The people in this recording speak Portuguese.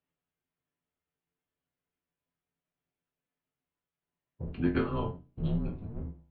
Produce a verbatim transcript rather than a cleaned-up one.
Que legal. Uhum.